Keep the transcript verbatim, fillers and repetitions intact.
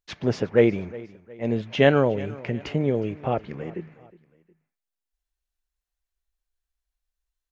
explicit rating and is generally continually populated.